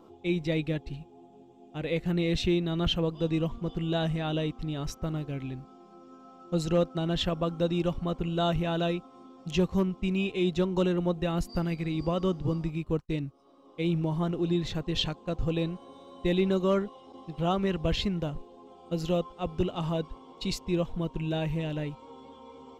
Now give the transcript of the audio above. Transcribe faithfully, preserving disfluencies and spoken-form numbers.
এই জায়গাটি, আর এখানে এসেই নানা শাহ বাগদাদী রহমতুল্লাহ আলাই তিনি আস্তানা গাড়লেন। হজরত নানা শাহ বাগদাদী রহমতুল্লাহ আলাই যখন তিনি এই জঙ্গলের মধ্যে আস্তানা গেড়ে ইবাদত বন্দিগি করতেন, এই মহান উলির সাথে সাক্ষাৎ হলেন তেলিনগর গ্রামের বাসিন্দা হজরত আব্দুল আহাদ চিস্তি রহমতুল্লাহ আলাই।